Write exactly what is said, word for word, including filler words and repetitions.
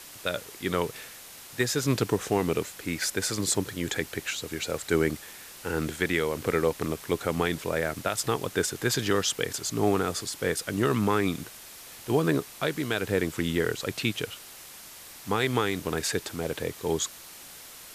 that, you know, this isn't a performative piece. This isn't something you take pictures of yourself doing and video and put it up and look, look how mindful I am. That's not what this is. This is your space. It's no one else's space. And your mind, the one thing, I've been meditating for years. I teach it. My mind, when I sit to meditate, goes